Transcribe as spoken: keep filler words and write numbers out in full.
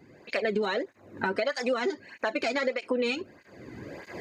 Kak Ina jual. Uh, Kak Ina tak jual, tapi Kak Ina ada beg kuning.